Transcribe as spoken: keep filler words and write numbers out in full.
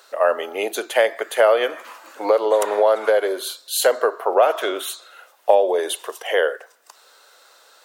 The Army needs a tank battalion, let alone one that is semper paratus, always prepared.